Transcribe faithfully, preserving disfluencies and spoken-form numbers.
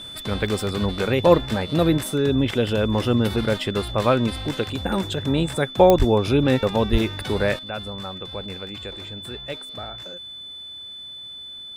z piątego sezonu gry Fortnite. No więc myślę, że możemy wybrać się do spawalni spłuczek i tam w trzech miejscach podłożymy dowody, które dadzą nam dokładnie dwadzieścia tysięcy expa.